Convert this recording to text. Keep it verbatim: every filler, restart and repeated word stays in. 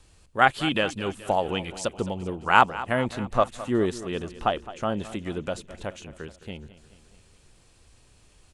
Rakheed has no following except among the rabble. Harrington puffed furiously at his pipe, trying to figure the best protection for his king.